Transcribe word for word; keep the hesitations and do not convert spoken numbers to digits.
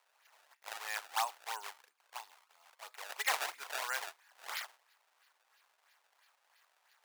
and then out for release. Oh my God. Okay, I think I've hit this already.